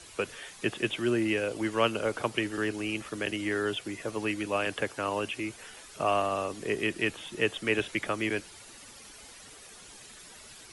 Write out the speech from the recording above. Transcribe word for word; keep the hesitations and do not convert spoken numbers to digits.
But it's it's really uh, we run a company very lean for many years. We heavily rely on technology. Um, it, it's it's made us become even